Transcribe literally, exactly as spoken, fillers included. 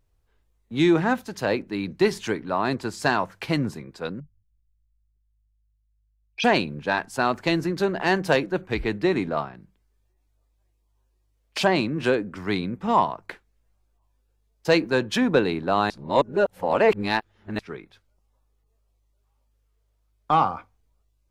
You have to take the District line to South Kensington, change at South Kensington and take the Piccadilly line. Change at Green Park. Take the Jubilee line at Street. Ah.